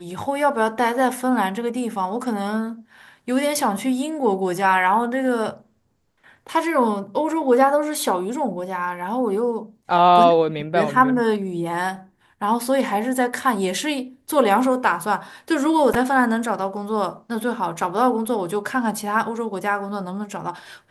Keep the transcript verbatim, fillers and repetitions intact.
以后要不要待在芬兰这个地方，我可能有点想去英国国家，然后这个它这种欧洲国家都是小语种国家，然后我又不太哦，我明白，学我明白。他们的语言，然后所以还是在看，也是做两手打算。就如果我在芬兰能找到工作，那最好；找不到工作，我就看看其他欧洲国家工作能不能找到。